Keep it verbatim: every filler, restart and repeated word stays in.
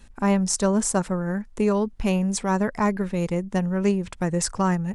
I am still a sufferer, the old pains rather aggravated than relieved by this climate.